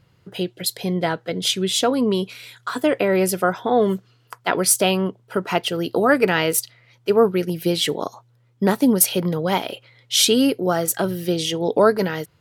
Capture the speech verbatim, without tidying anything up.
papers pinned up, and she was showing me other areas of her home that were staying perpetually organized. They were really visual. Nothing was hidden away. She was a visual organizer.